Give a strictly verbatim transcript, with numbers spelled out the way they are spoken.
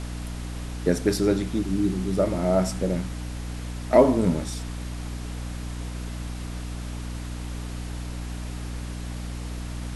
E as pessoas adquiriram de usar máscara. Algumas.